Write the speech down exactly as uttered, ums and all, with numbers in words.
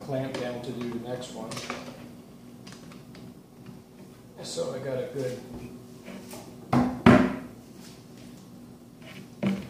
clamp down to do the next one. So I got a good